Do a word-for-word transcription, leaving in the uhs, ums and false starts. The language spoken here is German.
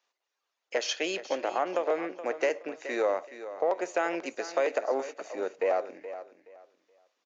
Er schrieb unter anderem Motetten für Chorgesang, die bis heute aufgeführt werden.